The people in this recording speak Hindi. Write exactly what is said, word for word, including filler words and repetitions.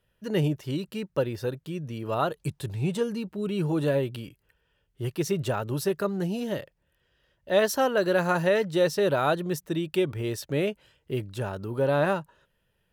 नहीं थी कि परिसर की दीवार इतनी जल्दी पूरी हो जाएगी। यह किसी जादू से कम नहीं है। ऐसा लग रहा है जैसे राजमिस्त्री के भेस में एक जादूगर आया